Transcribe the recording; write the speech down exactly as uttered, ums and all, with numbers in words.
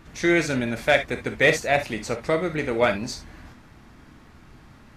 truism in the fact that the best athletes are probably the ones